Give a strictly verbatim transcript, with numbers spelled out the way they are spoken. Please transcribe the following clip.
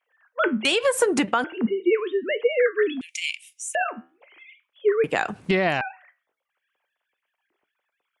Look, Dave has some debunking to do, which is my favorite version of Dave. So, here we go. Yeah.